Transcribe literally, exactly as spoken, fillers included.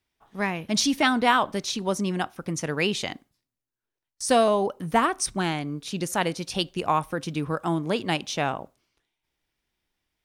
Right. And she found out that she wasn't even up for consideration. So that's when she decided to take the offer to do her own late night show.